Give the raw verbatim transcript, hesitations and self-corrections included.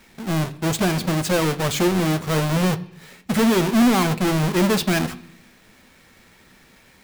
i Ruslands militære operation i Ukraine. Ifølge en unavngiven embedsmand